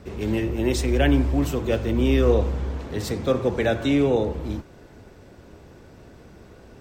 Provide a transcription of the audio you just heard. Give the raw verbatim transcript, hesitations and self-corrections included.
En, el, en ese gran impulso que ha tenido el sector cooperativo y